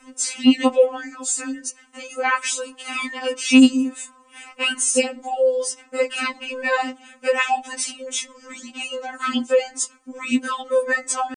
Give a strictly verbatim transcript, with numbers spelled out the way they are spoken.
attainable milestones that you actually can achieve, and set goals that can be met that help the team to regain their confidence, rebuild momentum,